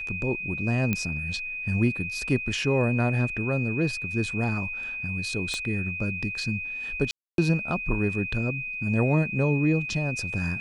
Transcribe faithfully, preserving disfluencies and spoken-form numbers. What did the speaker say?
The boat would land Summers, and we could skip ashore and not have to run the risk of this row. I was so scared of Bud Dixon. But she was an upper river tub, and there weren't no real chance of that.